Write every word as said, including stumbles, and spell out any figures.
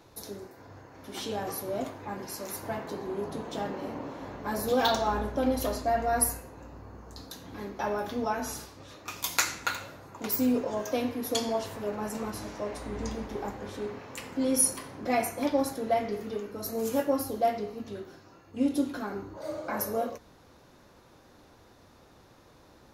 to, to share as well, and subscribe to the YouTube channel as well. Our returning subscribers and our viewers, we see you all. Thank you so much for your maximum support. We really do appreciate. Please guys, help us to like the video, because when you help us to like the video, YouTube can as well